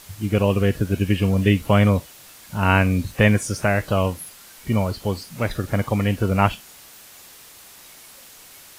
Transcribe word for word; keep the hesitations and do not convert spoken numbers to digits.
you get all the way to the Division One League final, and then it's the start of, you know, I suppose Wexford kind of coming into the national.